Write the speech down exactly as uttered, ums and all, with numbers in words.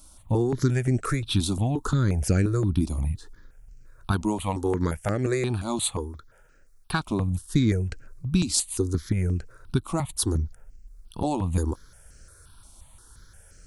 All the living creatures of all kinds I loaded on it. I brought on board my family and household, cattle of the field, beasts of the field, the craftsmen, all of them.